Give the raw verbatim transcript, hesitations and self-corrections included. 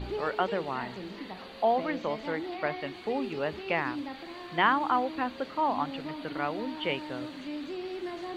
or otherwise. All results are expressed in full U S GAAP. Now I will pass the call on to Mister Raul Jacob.